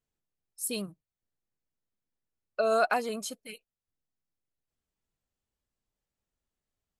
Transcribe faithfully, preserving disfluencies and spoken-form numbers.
Sim. Ah, a gente tem.